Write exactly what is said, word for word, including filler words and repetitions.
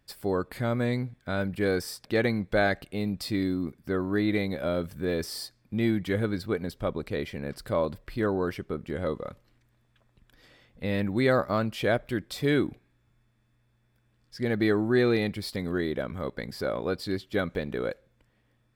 for coming. I'm just getting back into the reading of this new Jehovah's Witness publication. It's called Pure Worship of Jehovah. And we are on chapter two. It's going to be a really interesting read, I'm hoping, so let's just jump into it.